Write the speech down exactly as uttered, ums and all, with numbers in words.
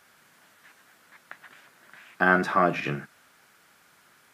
and hydrogen.